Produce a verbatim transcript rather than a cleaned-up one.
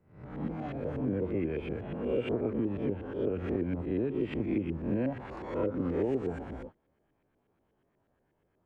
Как видите, совсем и эти четыре дня одного.